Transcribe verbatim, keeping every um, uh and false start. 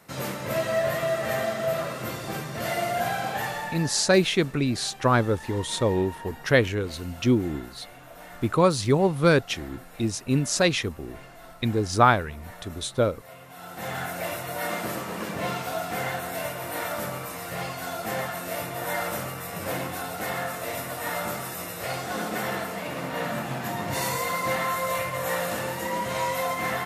Insatiably striveth your soul for treasures and jewels, because your virtue is insatiable in desiring to bestow.